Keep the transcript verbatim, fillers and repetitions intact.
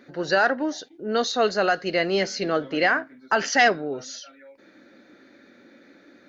Oposar-vos no sols a la tirania sinó al tirà, alceu-vos!